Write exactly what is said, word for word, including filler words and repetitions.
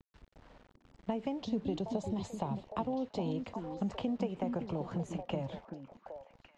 Na i fynd rhywbryd wythnos nesaf, ar ôl deg, ond cyn deuddeg o'r gloch yn sicr.